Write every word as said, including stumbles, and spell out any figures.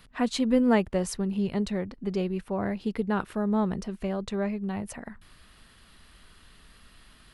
Had she been like this when he entered the day before, he could not for a moment have failed to recognize her.